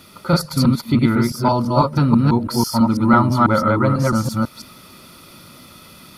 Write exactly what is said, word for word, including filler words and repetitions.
Custom figures hold open books on the grounds where a render